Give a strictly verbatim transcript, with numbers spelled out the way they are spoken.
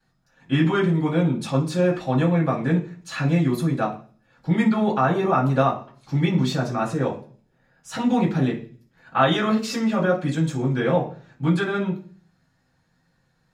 일부의 빈곤은 전체 번영을 막는 장애 요소이다. 국민도 아이엘오 압니다. 국민 무시하지 마세요. 삼공이팔 님, 아이엘오 핵심 협약 비준 좋은데요. 문제는